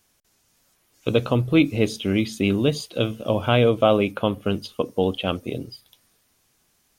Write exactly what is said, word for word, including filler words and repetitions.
For the complete history, see List of Ohio Valley Conference football champions.